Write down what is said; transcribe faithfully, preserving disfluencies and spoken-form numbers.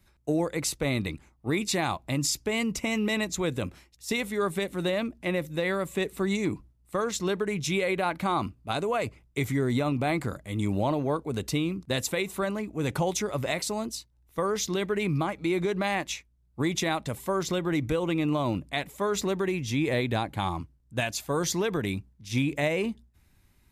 or expanding. Reach out and spend ten minutes with them. See if you're a fit for them and if they're a fit for you. first liberty g a dot com. By the way, if you're a young banker and you want to work with a team that's faith-friendly with a culture of excellence, First Liberty might be a good match. Reach out to First Liberty Building and Loan at first liberty g a dot com. That's first liberty g a